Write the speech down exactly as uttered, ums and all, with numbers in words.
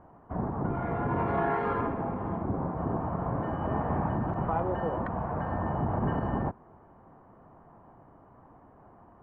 five oh four.